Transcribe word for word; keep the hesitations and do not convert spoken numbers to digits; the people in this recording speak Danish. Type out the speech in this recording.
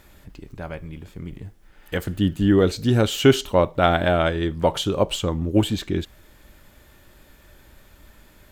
der har været en lille familie. Ja, fordi de er jo altså de her søstre, der er øh, vokset op som russiske.